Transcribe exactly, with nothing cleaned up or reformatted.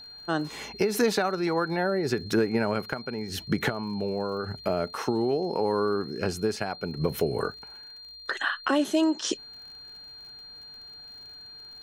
Is this out of the ordinary? Is it, you know, have companies become more uh, cruel, or has this happened before? I think